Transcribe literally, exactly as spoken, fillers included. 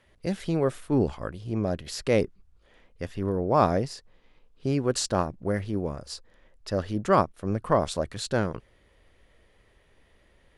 If he were foolhardy, he might escape. If he were wise, he would stop where he was, till he dropped from the cross like a stone.